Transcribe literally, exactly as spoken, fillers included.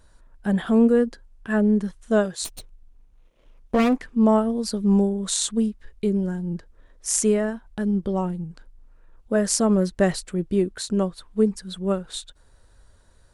and hungered and thirst. Blank miles of moor sweep inland, sere and blind, where summer's best rebukes not winter's worst.